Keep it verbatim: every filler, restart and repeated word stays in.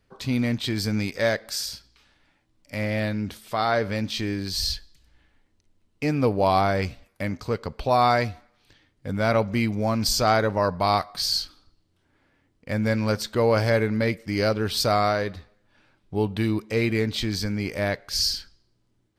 fourteen inches in the X and five inches in the Y, and click apply, and that'll be one side of our box. And then let's go ahead and make the other side. We'll do eight inches in the X